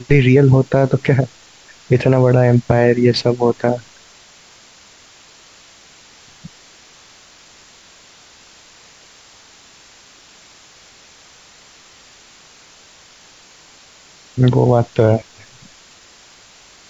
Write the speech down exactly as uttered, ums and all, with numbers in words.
Real होता तो क्या इतना बड़ा एम्पायर ये सब होता। वो बात तो है।